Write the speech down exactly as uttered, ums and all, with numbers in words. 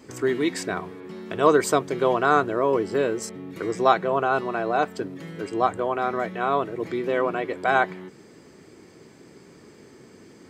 for three weeks now. I know there's something going on, there always is. There was a lot going on when I left, and there's a lot going on right now, and it'll be there when I get back.